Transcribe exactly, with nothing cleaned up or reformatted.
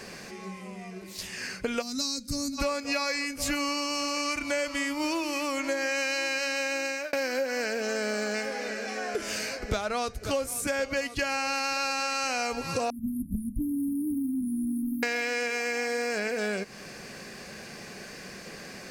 لالا کن دنیا اینجور نمیمونه، برات قصه بگم خواب